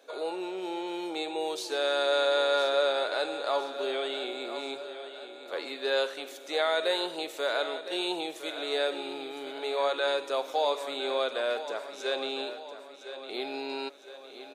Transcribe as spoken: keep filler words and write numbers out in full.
أم موسى أن أرضعيه فإذا خفت عليه فألقيه في اليم ولا تخافي ولا تحزني إن